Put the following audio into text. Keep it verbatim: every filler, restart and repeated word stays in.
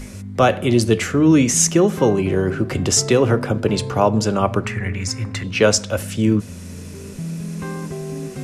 But it is the truly skillful leader who can distill her company's problems and opportunities into just a few